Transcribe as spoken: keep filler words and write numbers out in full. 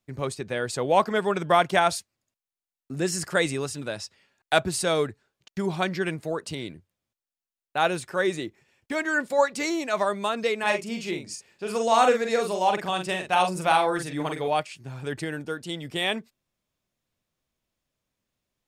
You can post it there. So welcome everyone to the broadcast. This is crazy. Listen to this. Episode two hundred fourteen. That is crazy. two hundred fourteen of our Monday night teachings. There's a lot of videos, a lot of content, thousands of hours. If you want to go watch the other two hundred thirteen, you can.